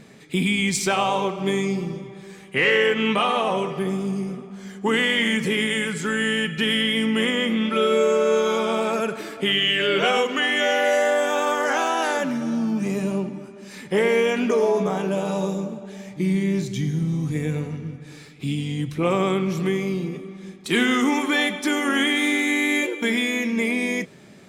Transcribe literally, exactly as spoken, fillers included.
He sought me and bought me with his redeeming blood. He loved me ere I knew him, and all my love is due him. He plunged me to victory beneath